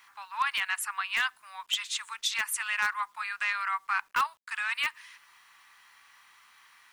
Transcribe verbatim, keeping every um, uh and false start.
Polônia, nessa manhã, com o objetivo de acelerar o apoio da Europa à Ucrânia.